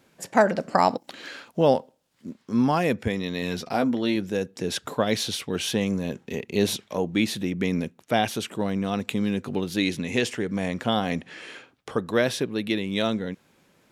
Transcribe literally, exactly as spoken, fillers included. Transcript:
It's part of the problem. Well, my opinion is I believe that this crisis we're seeing, that is obesity being the fastest growing non-communicable disease in the history of mankind, progressively getting younger.